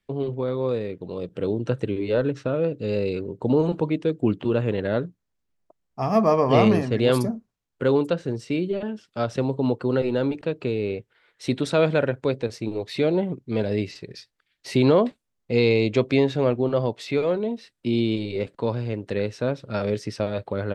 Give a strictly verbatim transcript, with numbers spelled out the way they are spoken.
un juego de como de preguntas triviales, ¿sabes? Eh, como un poquito de cultura general. Ah, va, va, va, Eh, me, me gusta. Serían preguntas sencillas. Hacemos como que una dinámica que si tú sabes la respuesta sin opciones, me la dices. Si no, eh, yo pienso en algunas opciones y escoges entre esas a ver si sabes cuál es la